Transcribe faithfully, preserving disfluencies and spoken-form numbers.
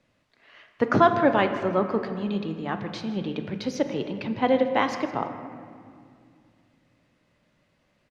The club provides the local community the opportunity to participate in competitive basketball.